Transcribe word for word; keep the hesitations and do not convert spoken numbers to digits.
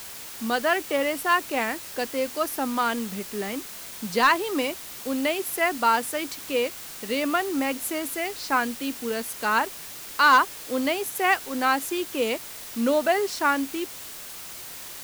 mother टेरेसाकेँ कतेको सम्मान भेटलनि, जाहिमे उन्नैस सए बासठि के रेमन मैग्सेसे शान्ति पुरस्कार आ उन्नैस सए उनासी के नोबेल शान्ति